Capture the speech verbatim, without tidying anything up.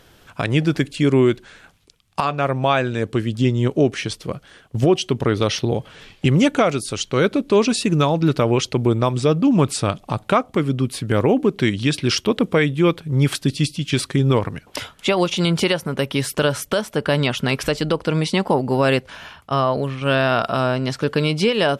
Они детектируют анормальное поведение общества. Вот что произошло. И мне кажется, что это тоже сигнал для того, чтобы нам задуматься, а как поведут себя роботы, если что-то пойдет не в статистической норме. Вообще очень интересны такие стресс-тесты, конечно. И, кстати, доктор Мясников говорит уже несколько недель